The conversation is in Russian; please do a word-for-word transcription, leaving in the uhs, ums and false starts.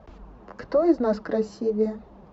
кто из нас красивее